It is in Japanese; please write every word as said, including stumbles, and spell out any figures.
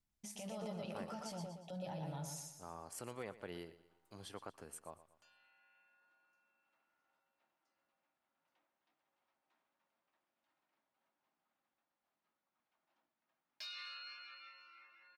ですけど、でも行はい。く価値は本当にあります。ああ、その分やっぱり面白かったですか？